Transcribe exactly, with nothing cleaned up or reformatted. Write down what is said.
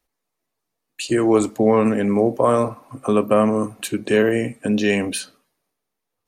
Pierre was born in Mobile, Alabama to Derry and James.